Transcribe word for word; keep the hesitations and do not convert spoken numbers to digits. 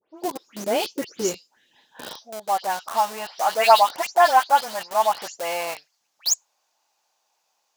본 것 같은데? 그치? 어, 맞아. 가위에, 아, 내가 막 색깔을 아까 전에 물어봤을 때,